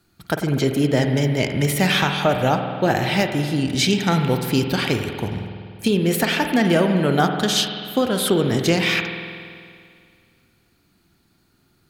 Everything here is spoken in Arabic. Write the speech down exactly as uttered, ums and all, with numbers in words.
حلقة جديدة من مساحة حرة، وهذه جيهان لطفي تحييكم. في مساحتنا اليوم نناقش فرص نجاح